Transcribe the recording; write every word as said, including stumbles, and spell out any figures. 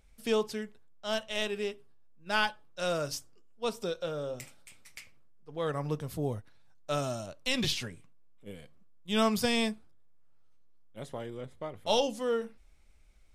filtered, unedited, not uh, what's the uh, the word I'm looking for? Uh, industry. Yeah. You know what I'm saying? That's why he left Spotify. Over